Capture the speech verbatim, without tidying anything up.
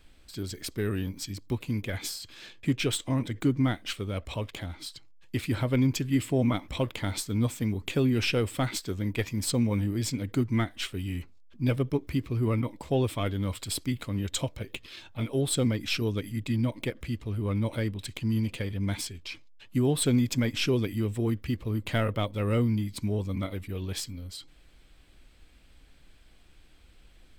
experience is booking guests who just aren't a good match for their podcast. If you have an interview format podcast, then nothing will kill your show faster than getting someone who isn't a good match for you. Never book people who are not qualified enough to speak on your topic, and also make sure that you do not get people who are not able to communicate a message. You also need to make sure that you avoid people who care about their own needs more than that of your listeners.